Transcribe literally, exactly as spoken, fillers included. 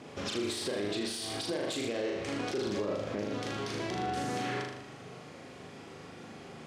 These stages, snatching at it doesn't work, right?